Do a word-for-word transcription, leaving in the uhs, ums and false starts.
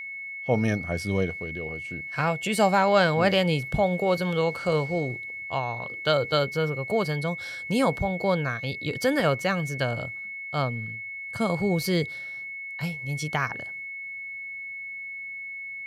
后面还是会回流回去。好，举手发问，威廉，你碰过这么多客户哦的的这个过程中，你有碰过哪一有真的有这样子的嗯客户是哎年纪大了，